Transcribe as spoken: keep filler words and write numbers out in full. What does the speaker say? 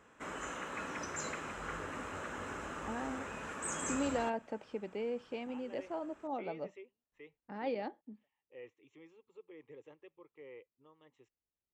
Ah, similar, ChatGPT, Gemini, ¿de Ándale. esa dónde estamos Sí, sí, hablando? sí, sí, Ah, justo. ya. Este, y se me hizo súper, súper interesante porque, no manches.